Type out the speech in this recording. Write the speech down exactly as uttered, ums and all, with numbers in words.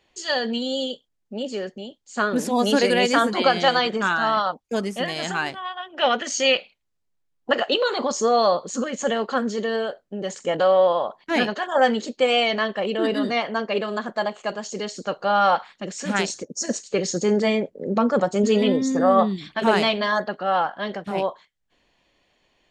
にじゅうに、にじゅうに、さん、そう、それぐらいにじゅうに、さんですとかじゃないね。ですはい。か。そうですえ、なんかね。はい。そんな、なんか私、なんか今でこそ、すごいそれを感じるんですけど、なんかはい。カナダに来て、なんかいろうんうん。いろね、なんかいろんな働き方してる人とか、なんかスーはい。ツして、スーツ着てる人全然、バンクーバー全う然いないんですけど、ーん。なんかいはい。ないなとか、なんかはい。こう、